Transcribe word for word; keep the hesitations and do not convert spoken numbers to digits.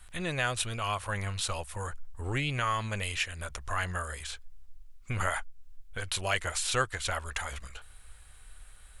an announcement offering himself for renomination at the primaries. It's like a circus advertisement.